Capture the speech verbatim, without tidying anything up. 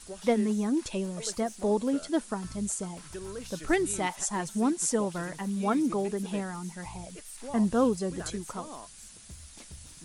Then the young tailor stepped boldly to the front and said, "The princess has one silver and one golden hair on her head, and those are the two colors."